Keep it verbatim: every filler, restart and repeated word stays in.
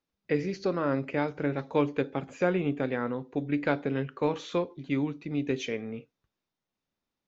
Esistono anche altre raccolte parziali in italiano pubblicate nel corso gli ultimi decenni.